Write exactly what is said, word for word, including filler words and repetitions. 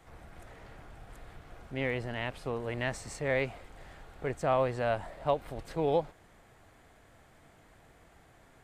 Mirror isn't absolutely necessary, but it's always a helpful tool.